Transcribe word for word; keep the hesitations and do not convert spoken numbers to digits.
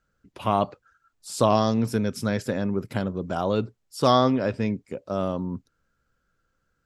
pop songs, and it's nice to end with kind of a ballad song. I think um